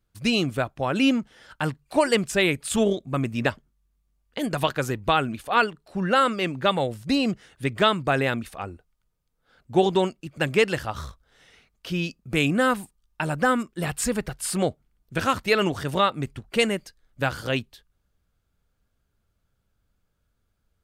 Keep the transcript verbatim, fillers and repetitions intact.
העובדים והפועלים על כל אמצעי הייצור במדינה. אין דבר כזה בעל מפעל, כולם הם גם העובדים וגם בעלי המפעל. גורדון התנגד לכך, כי בעיניו על אדם לעצב את עצמו, וכך תהיה לנו חברה מתוקנת ואחראית.